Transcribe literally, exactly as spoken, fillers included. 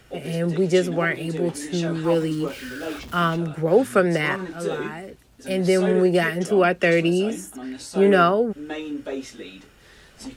And we just weren't able to really um, grow from that a lot. And then when we got into our thirties, you know,